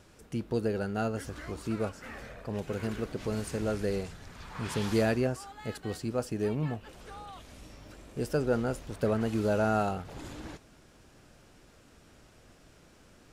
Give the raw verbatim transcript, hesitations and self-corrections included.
tipos de granadas explosivas, como por ejemplo que pueden ser las de incendiarias, explosivas y de humo. Estas granadas pues te van a ayudar a